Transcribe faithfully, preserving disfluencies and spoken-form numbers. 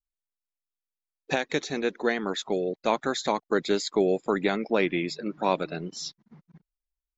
Peck attended grammar school Doctor Stockbridge's School for Young Ladies in Providence.